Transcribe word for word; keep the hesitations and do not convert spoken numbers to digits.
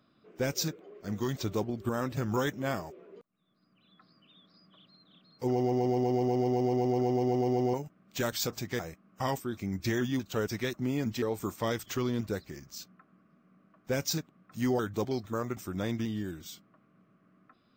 That's it. I'm going to double ground him right now. Oh, Jacksepticeye, how freaking dare you try to get me in jail for five trillion decades. That's it. You are double grounded for ninety years.